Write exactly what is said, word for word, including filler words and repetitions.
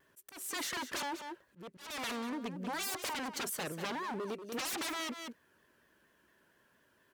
तस्य शुल्कं विपणनं विज्ञापनं च सर्वं मिलित्वा भवेत्।